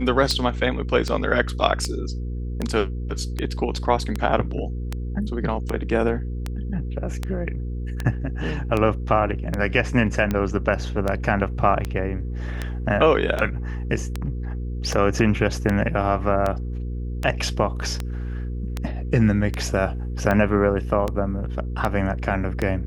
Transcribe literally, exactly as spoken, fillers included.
the rest of my family plays on their Xboxes, and so it's it's cool. It's cross compatible, so we can all play together. That's great. I love party games. I guess Nintendo's the best for that kind of party game. Uh, oh yeah. It's so it's interesting that you have uh, Xbox in the mix there, because I never really thought of them of having that kind of game.